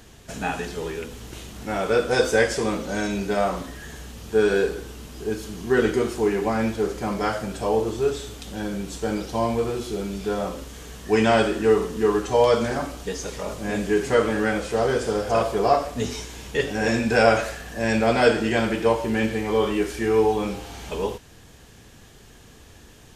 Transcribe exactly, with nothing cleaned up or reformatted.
No, it is really good. No, that, that's excellent, and um, the, it's really good for you, Wayne, to have come back and told us this and spend the time with us. And uh, we know that you're you're retired now. Yes, that's right. And you're travelling around Australia, so half your luck. and uh, and I know that you're going to be documenting a lot of your fuel and. I will.